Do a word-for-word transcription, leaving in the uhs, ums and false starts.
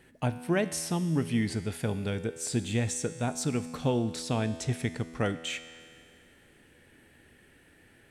I've read some reviews of the film, though, that suggest that that sort of cold scientific approach